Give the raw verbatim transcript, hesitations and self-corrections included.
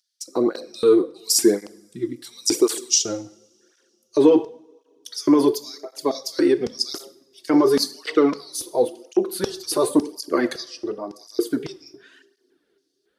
am Ende aussehen? Wie, wie kann man sich das vorstellen? Also, das haben wir so zwei, zwei, zwei Ebenen. Das heißt, wie kann man sich das vorstellen aus, aus Produktsicht? Das hast du im Prinzip eigentlich schon genannt. Das heißt, wir bieten